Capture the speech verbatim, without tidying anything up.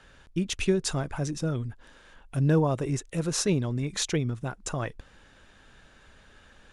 Each pure type has its own, and no other is ever seen on the extreme of that type.